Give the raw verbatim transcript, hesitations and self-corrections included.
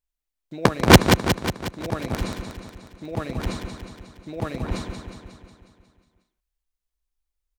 morning, morning, morning, morning.